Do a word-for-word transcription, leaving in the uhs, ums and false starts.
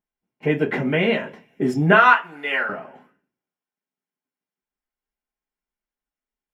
Okay, the command is not narrow.